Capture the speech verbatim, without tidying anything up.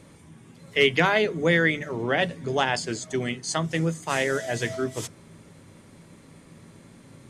A guy wearing red glasses doing something with fire as a group of